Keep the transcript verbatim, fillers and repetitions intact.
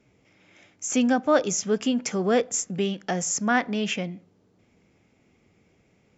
Singapore is working towards being a smart nation